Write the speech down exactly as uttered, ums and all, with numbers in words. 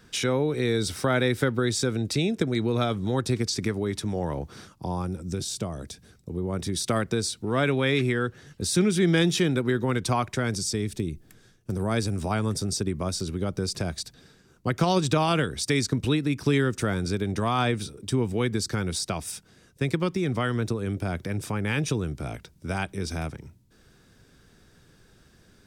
Show is Friday, February seventeenth, and we will have more tickets to give away tomorrow on The Start. But we want to start this right away here. As soon as we mentioned that we were going to talk transit safety and the rise in violence on city buses, we got this text. My college daughter stays completely clear of transit and drives to avoid this kind of stuff. Think about the environmental impact and financial impact that is having.